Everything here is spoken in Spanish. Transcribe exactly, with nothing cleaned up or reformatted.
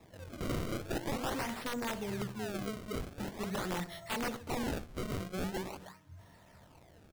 toda la zona de